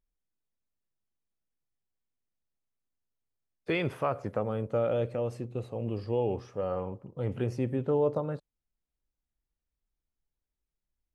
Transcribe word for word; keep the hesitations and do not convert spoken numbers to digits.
Sim, de facto, e também está aquela situação dos voos. ah, Em princípio, estou também